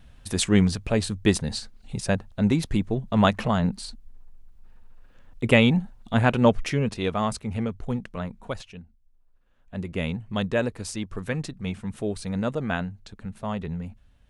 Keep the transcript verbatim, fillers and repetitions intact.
This room is a place of business, he said, and these people are my clients. Again, I had an opportunity of asking him a point-blank question. And again, my delicacy prevented me from forcing another man to confide in me.